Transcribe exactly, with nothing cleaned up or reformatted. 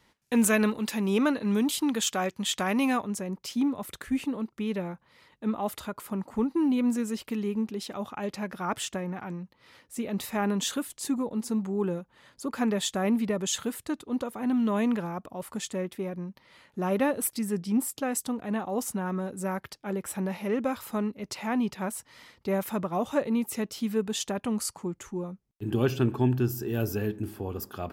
In seinem Unternehmen in München gestalten Steininger und sein Team oft Küchen und Bäder. Im Auftrag von Kunden nehmen sie sich gelegentlich auch alter Grabsteine an. Sie entfernen Schriftzüge und Symbole. So kann der Stein wieder beschriftet und auf einem neuen Grab aufgestellt werden. Leider ist diese Dienstleistung eine Ausnahme, sagt Alexander Hellbach von Eternitas, der Verbraucherinitiative Bestattungskultur. In Deutschland kommt es eher selten vor, dass Grab